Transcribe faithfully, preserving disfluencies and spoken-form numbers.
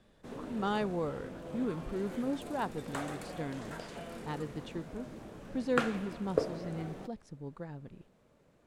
On my word, you improve most rapidly in externals, added the trooper, preserving his muscles in inflexible gravity.